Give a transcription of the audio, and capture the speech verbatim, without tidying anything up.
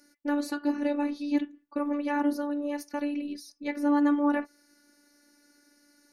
На високих гривах гір, кругом яру зеленіє старий ліс, як зелене море.